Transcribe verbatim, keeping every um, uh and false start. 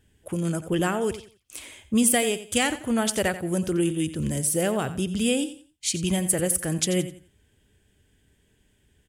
cunună cu lauri? Miza e chiar cunoașterea cuvântului lui Dumnezeu, a Bibliei, și bineînțeles că în cele